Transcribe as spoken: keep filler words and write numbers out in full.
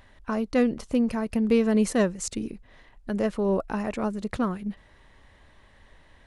I don't think I can be of any service to you, and therefore I had rather decline."